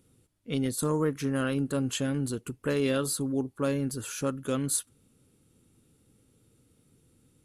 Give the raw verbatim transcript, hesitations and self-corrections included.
In its original intention, the two players would play in the shotgun split.